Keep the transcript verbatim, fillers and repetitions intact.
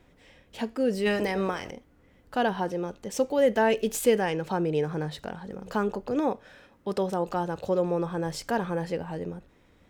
ひゃくじゅうねんまえから始まって、そこで第一世代のファミリーの話から始まる。韓国のお父さんお母さん子供の話から話が始まって、